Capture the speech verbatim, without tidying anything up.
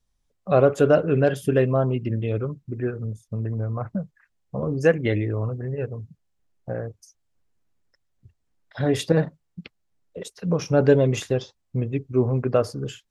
Arapçada Ömer Süleymani dinliyorum. Biliyor musun bilmiyorum ama. Ama güzel geliyor, onu biliyorum. Evet. Ha işte, işte boşuna dememişler. Müzik ruhun gıdasıdır.